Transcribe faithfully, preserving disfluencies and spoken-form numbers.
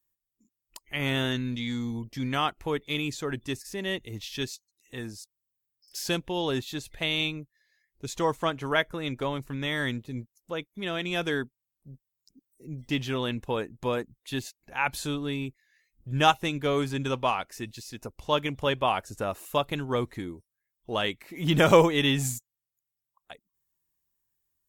and you do not put any sort of discs in it. It's just as simple as just paying the storefront directly and going from there, and, and like, you know, any other digital input, but just absolutely nothing goes into the box. It just, it's a plug and play box. It's a fucking Roku. Like, you know, it is.